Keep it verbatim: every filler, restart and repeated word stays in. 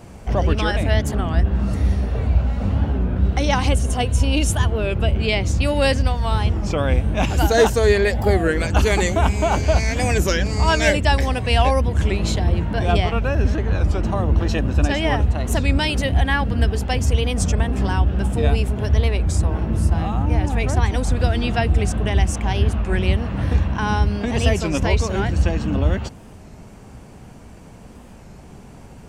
Proper you journey. Might have heard tonight. Yeah, I hesitate to use that word, but yes, your words are not mine. Sorry. So so your lip quivering, like Jenny. I don't want to say. I really don't want to be a horrible cliche, but yeah. Yeah, but it is. It's a horrible cliche, but it's a nice so, yeah. word of taste. So we made an album that was basically an instrumental album before yeah. we even put the lyrics on. So ah, yeah, it's very exciting. Also, we got a new vocalist called L S K. He's brilliant. Um, Who and decides he's on, on the stage vocal? Tonight. Who decides on the lyrics?